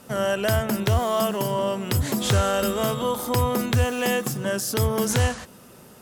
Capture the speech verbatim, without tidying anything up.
علم دارم شرق بخون دلت نسوزه